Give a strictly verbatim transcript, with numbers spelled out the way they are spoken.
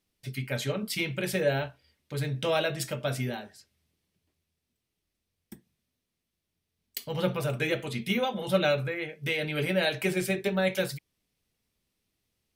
clasificación siempre se da pues en todas las discapacidades. Vamos a pasar de diapositiva, vamos a hablar de, de a nivel general qué es ese tema de clasificación.